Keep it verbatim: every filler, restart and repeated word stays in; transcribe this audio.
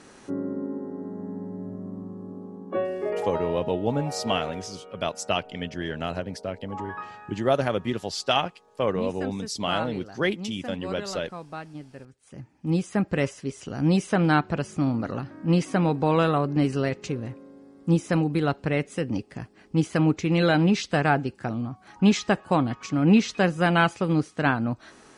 Photo of a woman smiling. This is about stock imagery or not having stock imagery. Would you rather have a beautiful stock photo of a woman smiling with great teeth on your website? Nisam presvisla, nisam naprasno umrla, nisam obolela od neizlečive, nisam ubila predsjednika, nisam učinila ništa radikalno, ništa konačno, ništa za naslovnu stranu.